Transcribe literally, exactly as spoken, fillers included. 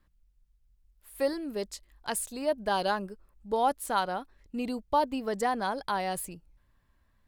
Film ਵਿਚ ਅਸਲੀਅਤ ਦਾ ਰੰਗ ਬਹੁਤ ਸਾਰਾ ਨਿਰੂਪਾ ਦੀ ਵਜ੍ਹਾ ਨਾਲ ਆਇਆ ਸੀ.